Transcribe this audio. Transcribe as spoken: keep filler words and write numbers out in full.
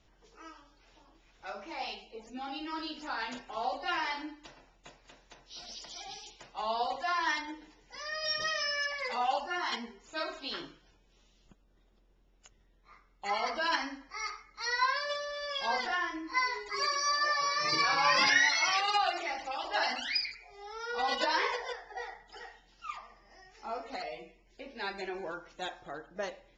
Okay, it's noni noni time. All done. All done. All done. Sophie. All done. All done. Oh, oh yes, all done. All done? Okay. It's not going to work, that part, but